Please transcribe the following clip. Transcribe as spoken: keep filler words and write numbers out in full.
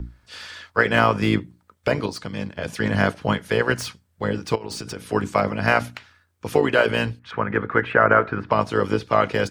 Right now, the Bengals come in at three and a half point favorites, where the total sits at forty-five and a half. Before we dive in, just want to give a quick shout out to the sponsor of this podcast,